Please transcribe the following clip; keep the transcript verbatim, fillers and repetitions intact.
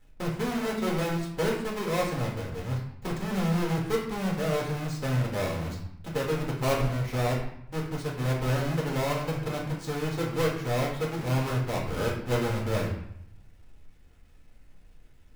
Performance events virtually awesome operating, containing nearly fifteen thousand standalones, together with the carpenter shop, which was at the upper end of a long and connected series of workshops at the Armory proper, William and Blake.